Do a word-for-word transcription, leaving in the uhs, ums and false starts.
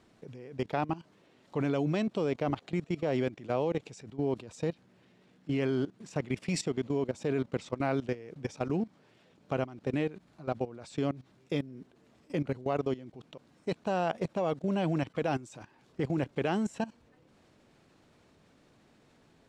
de, de camas, con el aumento de camas críticas y ventiladores que se tuvo que hacer y el sacrificio que tuvo que hacer el personal de, de salud para mantener a la población en, en resguardo y en custodia. Esta, esta vacuna es una esperanza, es una esperanza